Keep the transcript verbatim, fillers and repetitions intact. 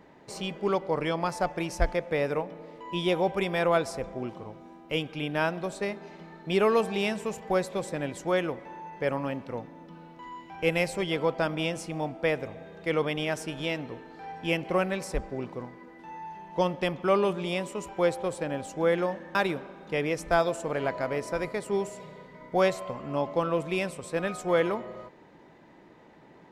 El discípulo corrió más aprisa que Pedro y llegó primero al sepulcro, e inclinándose, miró los lienzos puestos en el suelo, pero no entró. En eso llegó también Simón Pedro, que lo venía siguiendo, y entró en el sepulcro. Contempló los lienzos puestos en el suelo, que había estado sobre la cabeza de Jesús, puesto no con los lienzos en el suelo,